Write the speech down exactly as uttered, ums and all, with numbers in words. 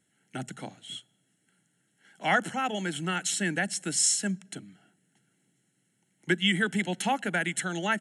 not the cause. Our problem is not sin. That's the symptom. But you hear people talk about eternal life.